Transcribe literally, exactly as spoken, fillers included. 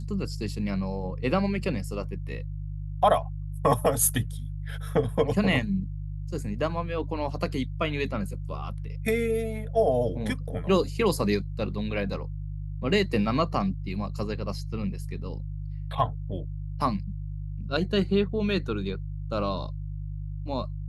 人たちと一緒にあの枝豆去年育てて、あら、素敵。去年、そうですね、枝豆をこの畑いっぱいに植えたんですよ、バーって。へえ、ああ、結構な。広広さで言ったらどんぐらいだろう。まあ、れいてんななタンっていうまあ数え方してるんですけど、タン。タン。だいたい平方メートルで言ったら、まあ、